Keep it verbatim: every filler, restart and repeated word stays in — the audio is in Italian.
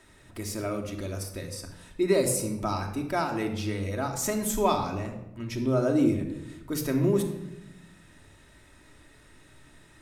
che se la logica è la stessa. L'idea è simpatica, leggera, sensuale, non c'è nulla da dire. Questa è musica